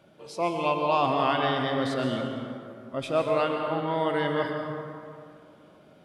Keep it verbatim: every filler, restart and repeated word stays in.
صلى الله عليه وسلم. وشر الأمور محدثاتها